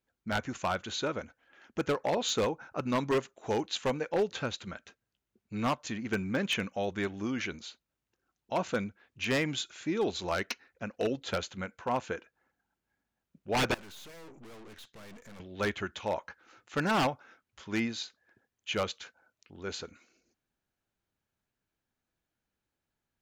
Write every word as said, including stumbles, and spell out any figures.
Matthew five to seven. But there are also a number of quotes from the Old Testament, not to even mention all the allusions. Often, James feels like an Old Testament prophet. Why that is so, we'll explain in a later talk. For now, please just listen.